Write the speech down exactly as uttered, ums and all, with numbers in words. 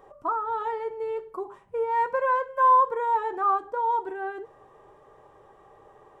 Palniku je brno, brno, dobro.